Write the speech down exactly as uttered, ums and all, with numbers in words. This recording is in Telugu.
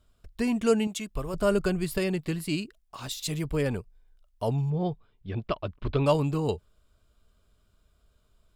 అద్దె ఇంట్లోంచి పర్వతాలు కనిపిస్తాయని తెలిసి ఆశ్చర్యపోయాను. అమ్మో, ఎంత అద్భుతంగా ఉందో!